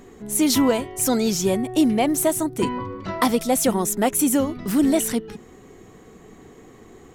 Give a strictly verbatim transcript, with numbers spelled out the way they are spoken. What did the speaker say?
ses jouets, son hygiène et même sa santé. Avec l'assurance Maxiso, vous ne laisserez plus